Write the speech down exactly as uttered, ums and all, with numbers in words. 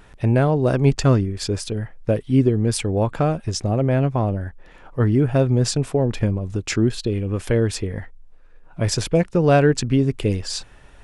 And now let me tell you, sister, that either Mister Walcott is not a man of honor, or you have misinformed him of the true state of affairs here. I suspect the latter to be the case.